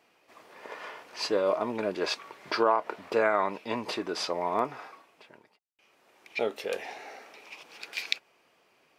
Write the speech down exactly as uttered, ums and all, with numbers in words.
So I'm going to just drop down into the salon. Okay.